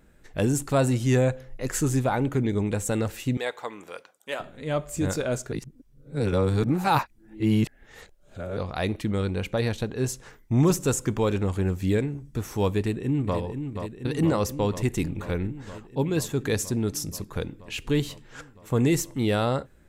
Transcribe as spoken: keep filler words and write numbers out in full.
Also es ist quasi hier exklusive Ankündigung, dass da noch viel mehr kommen wird. Ja, ihr habt es hier ja. zuerst gehört. Ich, auch Eigentümerin der Speicherstadt ist, muss das Gebäude noch renovieren, bevor wir den Innenbau, den Innenbau, den Innenbau Innenausbau Innenbau, tätigen können, um es für Gäste nutzen zu können. Sprich, von nächstem Jahr